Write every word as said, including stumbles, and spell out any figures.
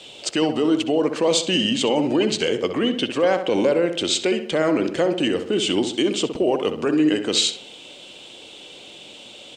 Catskill Village Board of Trustees on Wednesday agreed to draft a letter to state, town, and county officials in support of bringing a